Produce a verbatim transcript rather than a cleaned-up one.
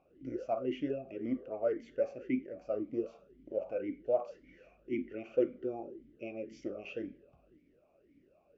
The submission did not provide specific examples of the reports it referred to in its submission.